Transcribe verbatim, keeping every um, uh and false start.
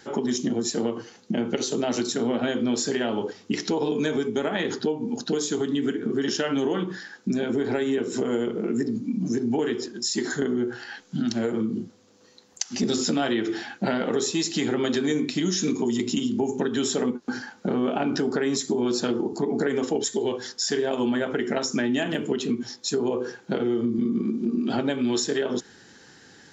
колишнього цього персонажа цього ганебного серіалу. І хто головне відбирає, хто, хто сьогодні вирішальну роль виграє в відборі цих кіносценаріїв. Російський громадянин Кирющенков, який був продюсером антиукраїнського, це українофобського серіалу «Моя прекрасна няня», потім цього ганебного серіалу